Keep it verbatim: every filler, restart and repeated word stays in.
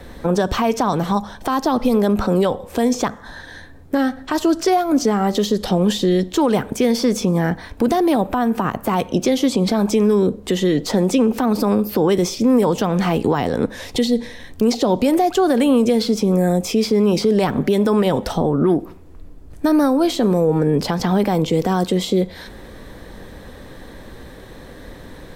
忙着拍照，然后发照片跟朋友分享。那他说这样子啊，就是同时做两件事情啊，不但没有办法在一件事情上进入就是沉浸放松所谓的心流状态以外了呢，就是你手边在做的另一件事情呢，其实你是两边都没有投入。那么为什么我们常常会感觉到就是